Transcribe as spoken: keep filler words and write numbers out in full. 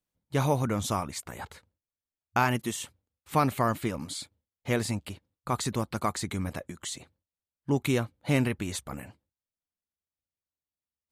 ja hohdon saalistajat. Äänitys Fun Farm Films, Helsinki kaksituhattakaksikymmentäyksi. Lukija Henri Piispanen.